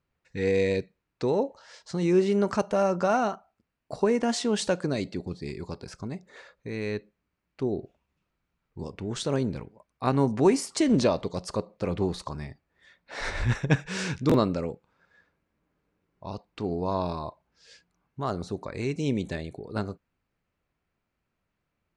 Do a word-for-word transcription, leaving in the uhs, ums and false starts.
えーっと、その友人の方が声出しをしたくないということでよかったですかね。えーっと、うわ、どうしたらいいんだろう。あの、ボイスチェンジャーとか使ったらどうですかね。どうなんだろう。あとは、まあでもそうか、エーディー みたいにこう、なんか